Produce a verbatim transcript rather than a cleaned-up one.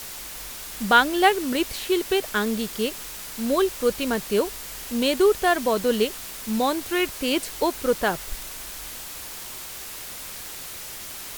বাংলার মৃৎশিল্পের আঙ্গিকে মূল প্রতিমাতেও মেদুর তার বদলে মন্ত্রের তেজ ও প্রতাপ